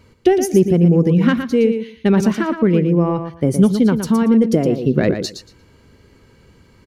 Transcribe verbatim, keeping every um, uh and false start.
Don't sleep any more than you have to. No matter how brilliant you are, there's not enough time in the day, he wrote.